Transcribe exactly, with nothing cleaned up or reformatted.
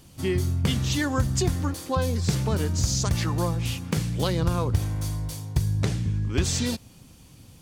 Yeah, each year a different place, but it's such a rush playing out this year.